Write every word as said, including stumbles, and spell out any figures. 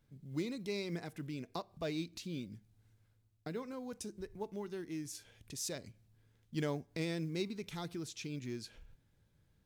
win a game after being up by eighteen, I don't know what to, what more there is to say, you know, and maybe the calculus changes